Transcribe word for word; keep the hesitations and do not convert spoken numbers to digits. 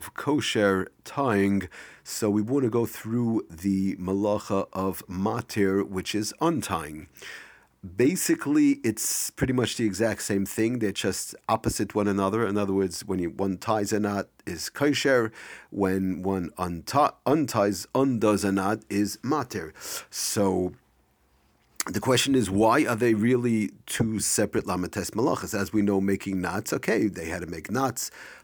kosher tying, so we want to go through the malacha of matir, which is untying. Basically, it's pretty much the exact same thing. They're just opposite one another. In other words, when you, one ties a knot is kosher, when one untie, unties, undoes a knot is matir. So the question is, why are they really two separate lamates malachas? As we know, making knots, okay, they had to make knots.